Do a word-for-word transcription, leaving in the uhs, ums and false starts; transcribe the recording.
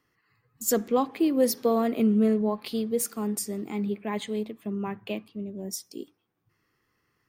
Zablocki was born in Milwaukee, Wisconsin, and he graduated from Marquette University.